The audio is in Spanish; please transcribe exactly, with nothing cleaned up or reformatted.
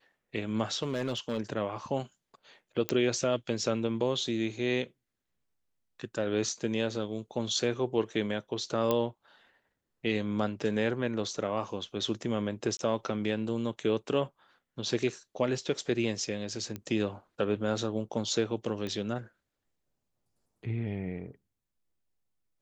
Eh, más o menos con el trabajo. El otro día estaba pensando en vos y dije que tal vez tenías algún consejo porque me ha costado eh, mantenerme en los trabajos. Pues últimamente he estado cambiando uno que otro. No sé qué, cuál es tu experiencia en ese sentido. Tal vez me das algún consejo profesional. Eh,